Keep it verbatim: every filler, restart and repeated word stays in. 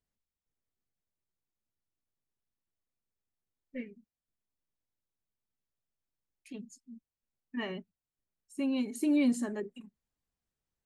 对，体质，对，幸运幸运神的定。